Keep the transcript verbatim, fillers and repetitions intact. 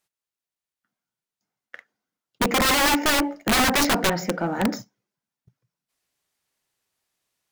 I tornarem a fer la mateixa operació que abans.